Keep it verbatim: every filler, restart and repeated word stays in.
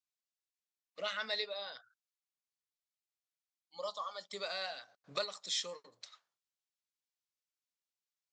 راح عمل ايه بقى؟ مراته عملت ايه بقى؟ بلغت الشرطه.